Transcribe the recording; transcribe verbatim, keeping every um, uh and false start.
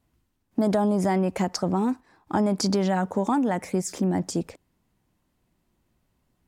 Mais dans les années quatre-vingts, on était déjà au courant de la crise climatique.